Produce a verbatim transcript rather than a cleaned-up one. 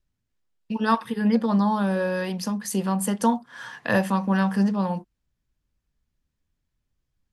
On l'a emprisonné pendant, euh, il me semble que c'est vingt-sept ans, Euh, enfin qu'on l'a emprisonné pendant